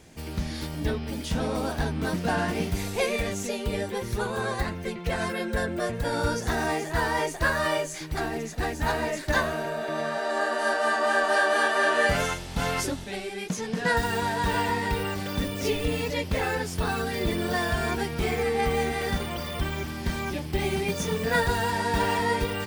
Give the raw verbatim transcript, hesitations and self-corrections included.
No control of my body. Hey, I've seen you before. I think I remember those eyes, eyes, eyes, eyes, eyes, eyes, eyes. So baby, tonight the D J got us falling in love again. Yeah, baby, tonight.